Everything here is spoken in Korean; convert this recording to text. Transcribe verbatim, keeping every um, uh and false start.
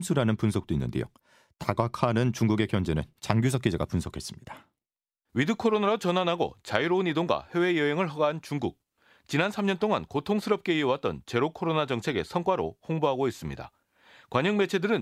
수라는 분석도 있는데요. 다각화는 중국의 견제는 장규석 기자가 분석했습니다. 위드 코로나로 전환하고 자유로운 이동과 해외여행을 허가한 중국. 지난 삼 년 동안 고통스럽게 이어왔던 제로 코로나 정책의 성과로 홍보하고 있습니다. 관영 매체들은